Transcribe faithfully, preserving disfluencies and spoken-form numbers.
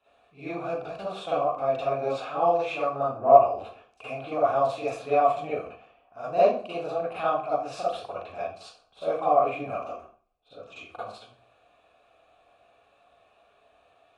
You had better start by telling us how this young man Ronald came to your house yesterday afternoon, and then give us an account of the subsequent events, so far as you know them, said the Chief Constable.